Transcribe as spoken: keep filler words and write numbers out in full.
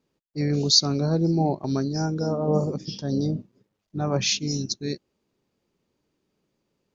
Ibi ngo usanga harimo amanyanga aba afitanye n'abashinzwe